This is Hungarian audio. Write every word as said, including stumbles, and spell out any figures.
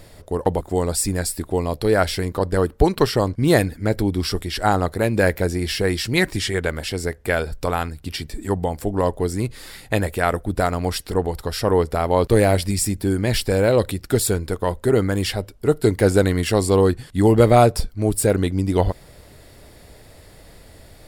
akkor abbak volna színeztük volna a tojásainkat, de hogy pontosan milyen metódusok is állnak rendelkezésre, és miért is érdemes ezekkel talán kicsit jobban foglalkozni, ennek járok utána most Robotka Saroltával, tojásdíszítő mesterrel, akit köszöntök a körömben, és hát rögtön kezdeném is azzal, hogy jól bevált módszer még mindig a